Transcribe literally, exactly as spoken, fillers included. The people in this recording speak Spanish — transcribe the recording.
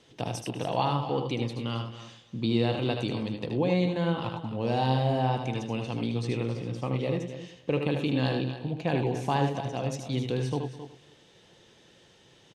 das tu trabajo, tienes una vida relativamente buena, acomodada, tienes buenos amigos y relaciones familiares, pero que al final como que algo falta, ¿sabes? Y entonces eso